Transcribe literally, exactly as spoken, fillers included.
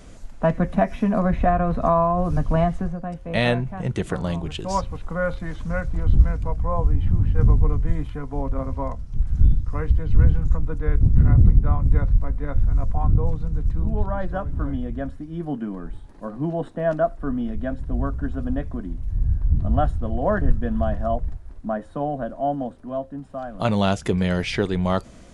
Thy protection overshadows all, and the glances of thy face. And in different languages. Christ is risen from the dead, trampling down death by death, and upon those in the tomb. Who will rise up for me against the evildoers, or who will stand up for me against the workers of iniquity? Unless the Lord had been my help, my soul had almost dwelt in silence. On Alaska, Mayor Shirley Mark